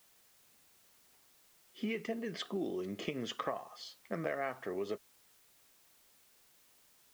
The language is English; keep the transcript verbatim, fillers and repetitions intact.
He attended school in King's Cross, and thereafter was a